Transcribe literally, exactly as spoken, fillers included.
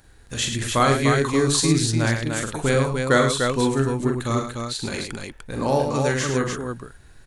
There should be five-year close seasons enacted for quail, grouse, plover, woodcock, snipe, and all other shorebird.